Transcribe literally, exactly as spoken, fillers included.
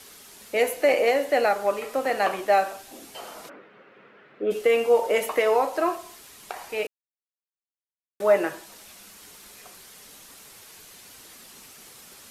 Este es del arbolito de Navidad. Y tengo este otro que es buena.